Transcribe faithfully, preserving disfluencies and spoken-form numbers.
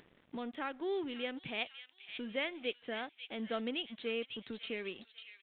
Montagu William Pett, Suzanne Victor, and Dominic J. Putucherry.